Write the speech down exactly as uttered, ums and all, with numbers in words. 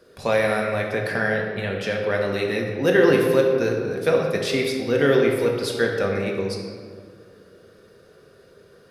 play on like the current, you know, joke readily. They literally flipped the. It felt like the Chiefs literally flipped the script on the Eagles.